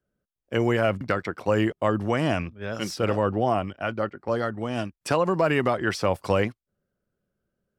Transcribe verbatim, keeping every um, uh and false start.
And we have Doctor Clay Ardwan yes, instead yeah. of Ardwan, uh, Doctor Clay Ardwan. Tell everybody about yourself, Clay.